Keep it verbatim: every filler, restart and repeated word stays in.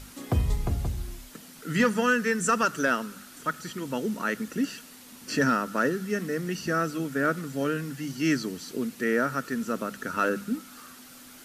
Wir wollen den Sabbat lernen. Fragt sich nur, warum eigentlich? Tja, weil wir nämlich ja so werden wollen wie Jesus. Und der hat den Sabbat gehalten